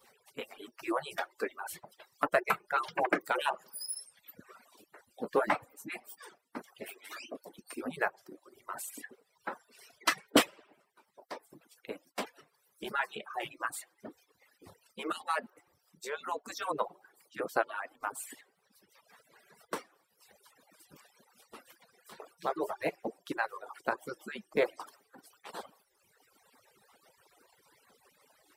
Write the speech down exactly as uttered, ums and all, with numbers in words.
えー、行くようになっております。また玄関方面からおトイレですね、えー、行くようになっております。えー、今に入ります。今はじゅうろくじょうの広さがあります。窓がね、大きなのがふたつついて、